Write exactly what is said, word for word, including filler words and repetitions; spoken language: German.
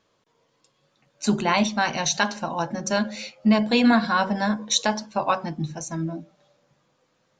Zugleich war er Stadtverordneter in der Bremerhavener Stadtverordnetenversammlung.